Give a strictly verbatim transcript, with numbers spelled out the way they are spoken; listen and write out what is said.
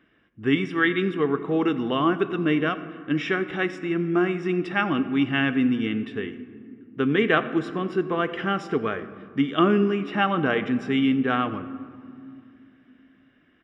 These readings were recorded live at the meetup and showcase the amazing talent we have in the N T. The meetup was sponsored by Castaway, the only talent agency in Darwin.